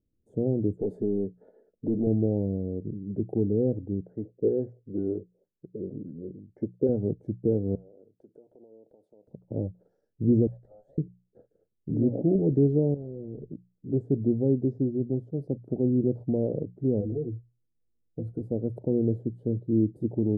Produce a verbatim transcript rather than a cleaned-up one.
Des fois, c'est des moments euh, de colère, de tristesse, de, euh, tu perds, tu perds, euh, tu perds ton orientation enfin, vis-à-vis de la vie. Du Ouais. coup, déjà, euh, le fait de valider ses émotions, ça pourrait lui mettre ma, plus à l'aise, parce que ça reste quand même un soutien qui est psychologique.